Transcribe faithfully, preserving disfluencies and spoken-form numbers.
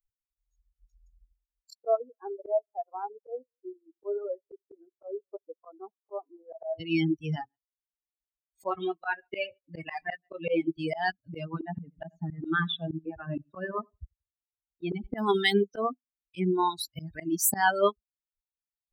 Soy Andrea Cervantes y puedo decir que no soy porque conozco mi verdadera identidad. Formo parte de la red por la identidad de abuelas de Plaza de Mayo en Tierra del Fuego y en este momento hemos eh, realizado